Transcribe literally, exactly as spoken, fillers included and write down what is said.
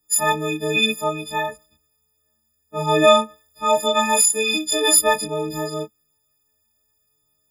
سرمایه‌داری خواهی کرد و حالا توافق هسته‌ای چه نسبتی به اون دارد؟